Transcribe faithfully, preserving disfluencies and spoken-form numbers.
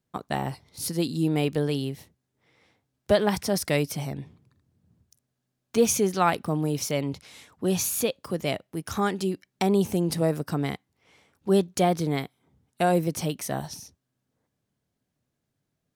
out there so that you may believe. But let us go to him. This is like when we've sinned. We're sick with it. We can't do anything to overcome it. We're dead in it. It overtakes us.